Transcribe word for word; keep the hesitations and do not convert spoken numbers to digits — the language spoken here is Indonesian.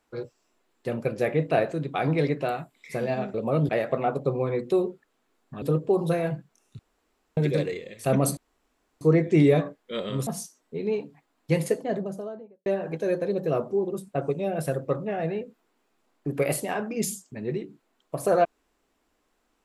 jam kerja kita itu dipanggil kita. Misalnya Mm-mm. kalau malam kayak pernah ketemuan itu, nah, telepon saya gitu Juga ada ya. sama security ya. Heeh. Mas, ini gensetnya ada masalah nih. Kita, kita lihat tadi mati lampu, terus takutnya servernya ini U P S-nya habis. Nah jadi pasar